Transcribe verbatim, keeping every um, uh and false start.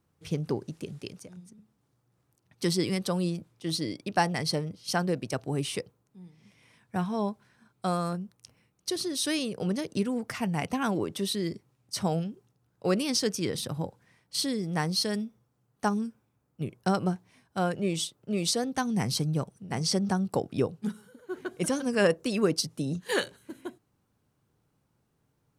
偏多一点点这样子，就是因为中医就是一般男生相对比较不会选，嗯，然后呃，就是所以我们就一路看来，当然我就是从我念设计的时候是男生当女呃不呃女女生当男生用，男生当狗用，你知道那个地位之低。